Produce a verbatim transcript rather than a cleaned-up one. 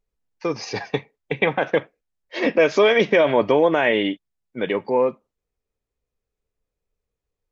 そうですよね。今でも、だからそういう意味ではもう道内の旅行